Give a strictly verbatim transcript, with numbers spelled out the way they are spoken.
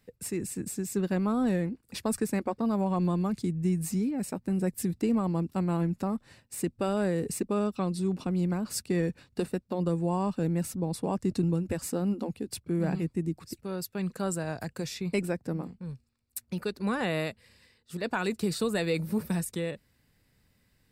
c'est, c'est, c'est vraiment... Euh, je pense que c'est important d'avoir un moment qui est dédié à certaines activités, mais en même temps, mais en même temps c'est pas euh, c'est pas rendu au premier mars que tu as fait ton devoir, euh, merci, bonsoir, tu es une bonne personne, donc tu peux mmh. arrêter d'écouter. C'est pas, c'est pas une case à, à cocher. Exactement. Mmh. Écoute, moi, euh, je voulais parler de quelque chose avec vous parce que